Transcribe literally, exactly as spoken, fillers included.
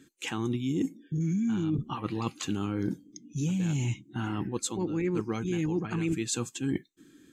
calendar year. Mm. Um, I would love to know yeah. about uh, what's on well, the, the roadmap yeah, well, or radar I mean, for yourself too.